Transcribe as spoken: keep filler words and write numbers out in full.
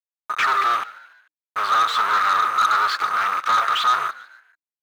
The truth is also that the risk of ninety-five percent.